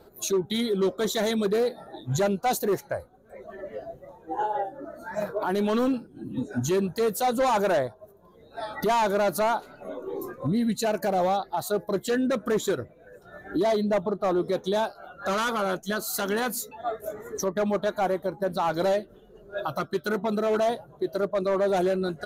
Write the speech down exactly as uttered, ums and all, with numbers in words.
शेवटी लोकशाहीमध्ये जनता श्रेष्ठ आहे आणि म्हणून जनतेचा जो आग्रह आहे त्या आग्रहाचा मी विचार करावा असं प्रचंड प्रेशर या इंदापूर तालुक्यातल्या तळागाळातल्या सगळ्याच छोट्या मोठ्या कार्यकर्त्यांचा आग्रह आहे। आता पितृ पंधरवडा आहे, पितृ पंधरवडा झाल्यानंतर